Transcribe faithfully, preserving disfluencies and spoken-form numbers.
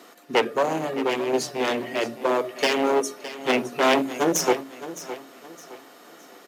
The boy and the newsman had bought camels and plant also.